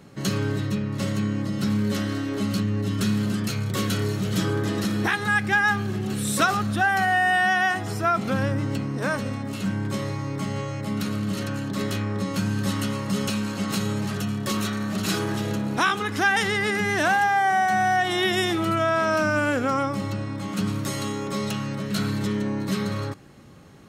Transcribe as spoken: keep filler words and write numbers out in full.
And like a soldier, survey, I'm gonna claim right on.